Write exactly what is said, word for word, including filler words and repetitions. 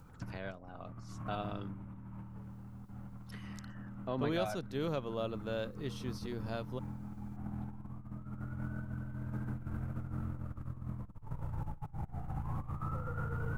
Tire allowance. Um. Oh my but we God. also do have a lot of the issues you have.